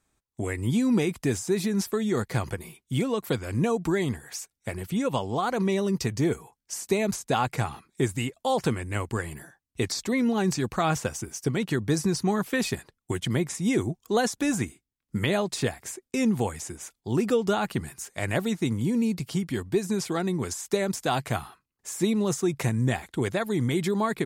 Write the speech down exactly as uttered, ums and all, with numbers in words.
When you make decisions for your company, you look for the no-brainers. And if you have a lot of mailing to do, Stamps dot com is the ultimate no-brainer. It streamlines your processes to make your business more efficient, which makes you less busy. Mail checks, invoices, legal documents, and everything you need to keep your business running with Stamps dot com. Seamlessly connect with every major marketplace